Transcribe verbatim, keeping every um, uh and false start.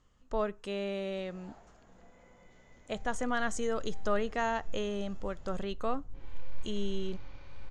porque esta semana ha sido histórica en Puerto Rico y